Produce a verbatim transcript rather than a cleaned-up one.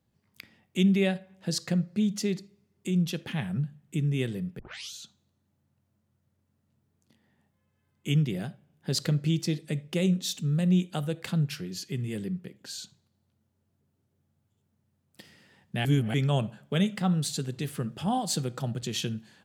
India has competed in Japan in the Olympics. India has competed against many other countries in the Olympics. Now, moving on, when it comes to the different parts of a competition,